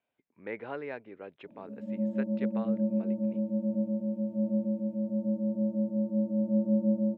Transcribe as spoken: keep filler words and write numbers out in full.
ꯃꯦꯘꯥꯂꯌꯥꯒꯤ ꯔꯥꯖ꯭ꯌꯄꯥꯜ ꯑꯁꯤ ꯁꯇ꯭ꯌꯄꯥꯜ ꯃꯂꯤꯛꯅꯤ꯫